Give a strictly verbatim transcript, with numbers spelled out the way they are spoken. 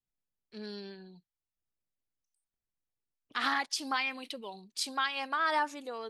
Hum. Ah, Tim Maia é muito bom. Tim Maia é maravilhoso.